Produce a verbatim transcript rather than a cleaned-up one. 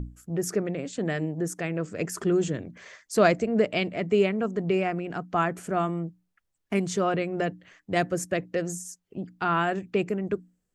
discrimination and this kind of exclusion. So I think the end, at the end of the day, I mean, apart from ensuring that their perspectives are taken into